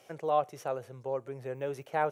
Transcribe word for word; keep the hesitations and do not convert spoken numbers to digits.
Mental artist Alison Boyd brings her nosy cow